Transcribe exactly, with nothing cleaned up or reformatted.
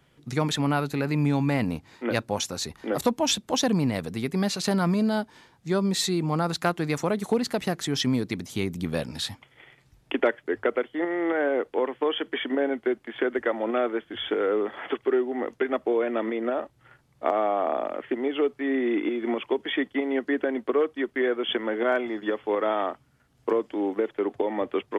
Δυόμιση μονάδες δηλαδή μειωμένη ναι. η απόσταση. Ναι. Αυτό πώς, πώς ερμηνεύεται? Γιατί μέσα σε ένα μήνα δυόμιση μονάδες κάτω η διαφορά και χωρίς κάποια αξιοσημείωτη επιτυχία για την κυβέρνηση. Κοιτάξτε, καταρχήν ορθώς επισημαίνεται τις έντεκα μονάδες της, το προηγούμε, πριν από ένα μήνα. Α, θυμίζω ότι η δημοσκόπηση εκείνη η οποία ήταν η πρώτη, η οποία έδωσε μεγάλη διαφορά πρώτου δεύτερου κόμματος